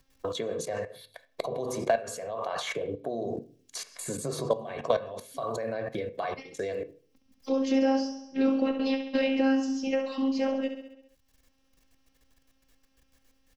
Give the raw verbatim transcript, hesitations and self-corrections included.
我就很像迫不及待的想要把全部纸质书都买过来，然后放在那边摆这样。我觉得如果你有一个自己的空间，